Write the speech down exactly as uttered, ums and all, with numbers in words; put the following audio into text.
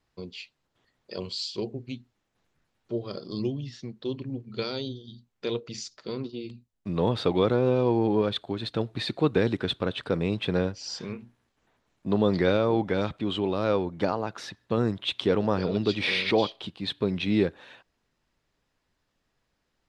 É um soco que, porra, luz em todo lugar e tela piscando e. Nossa, agora o- as coisas estão psicodélicas praticamente, né? Sim, No mangá, o Garp usou lá o Galaxy Punch, que era uma onda Galaxy de Punch. choque que expandia.